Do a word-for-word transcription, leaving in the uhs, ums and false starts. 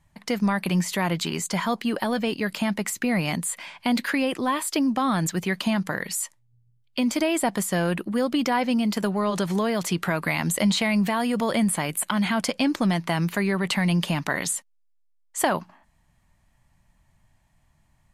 Active marketing strategies to help you elevate your camp experience and create lasting bonds with your campers. In today's episode, we'll be diving into the world of loyalty programs and sharing valuable insights on how to implement them for your returning campers. So,